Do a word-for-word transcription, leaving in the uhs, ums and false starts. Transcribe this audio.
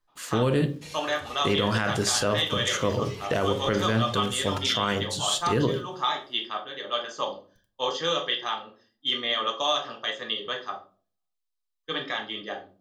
afford it, they don't have the self-control that will prevent them from trying to steal it. ลูกค้าอีกทีครับแล้วเดี๋ยวเราจะส่งโวเชอร์ไปทางอีเมลแล้วก็ทางไปรษณีย์ด้วยครับเพื่อเป็นการยืนยัน